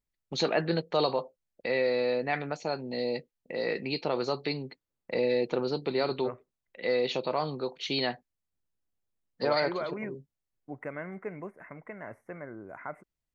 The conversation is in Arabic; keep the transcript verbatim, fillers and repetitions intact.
مسابقات بين الطلبه، آه، نعمل مثلا آه، آه، نجيب ترابيزات بينج، آه، ترابيزات بلياردو، بالظبط. آه، شطرنج، كوتشينه. ايه هو رايك حلو في قوي. الفكره دي؟ وكمان ممكن، بص احنا ممكن نقسم الحفله